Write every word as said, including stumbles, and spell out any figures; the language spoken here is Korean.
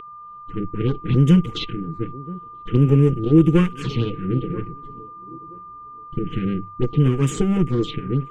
단파를 완전 독식하면서 전 국민 모두가 가사를 하는 노래다. 그렇게 하는 오키나와가 소울 블루스라는